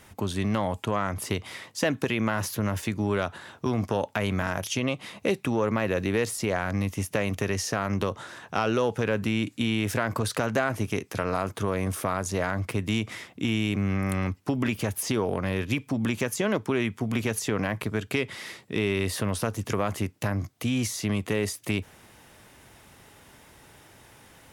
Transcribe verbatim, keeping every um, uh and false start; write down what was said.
così noto, anzi sempre rimasto una figura un po' ai margini, e tu ormai da diversi anni ti stai interessando all'opera di Franco Scaldati, che tra l'altro è in fase anche di um, pubblicazione, ripubblicazione oppure di pubblicazione, anche perché eh, sono stati trovati tantissimi testi